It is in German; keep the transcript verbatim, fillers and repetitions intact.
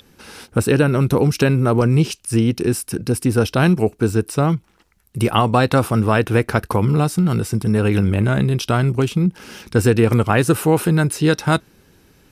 Was er dann unter Umständen aber nicht sieht, ist, dass dieser Steinbruchbesitzer die Arbeiter von weit weg hat kommen lassen, und es sind in der Regel Männer in den Steinbrüchen, dass er deren Reise vorfinanziert hat,